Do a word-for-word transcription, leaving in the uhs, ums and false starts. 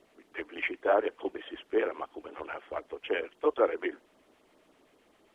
pubblicitaria come si spera, ma come non è affatto certo, sarebbe il